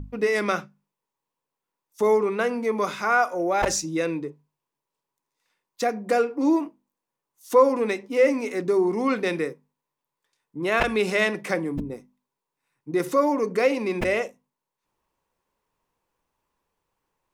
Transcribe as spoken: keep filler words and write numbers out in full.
de e ma fowru nangi mo haa o waasi yande. Caggal ɗum fowru ne ƴeeŋi e dow rulde nde nyaami heen kañum ne. Nde fowru gayni nde